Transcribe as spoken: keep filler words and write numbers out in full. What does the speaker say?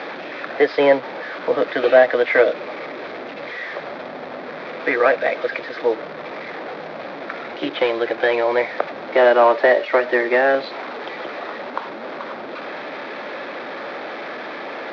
This end will hook to the back of the truck. Be right back. Let's get this little keychain looking thing on there. Got it all attached right there, guys.